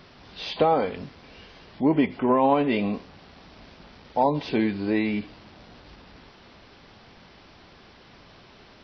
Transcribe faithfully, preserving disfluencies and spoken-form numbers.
stone, we'll be grinding onto the